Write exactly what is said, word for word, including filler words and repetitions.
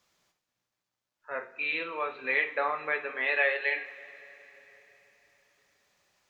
Her keel was laid down by the Mare Island.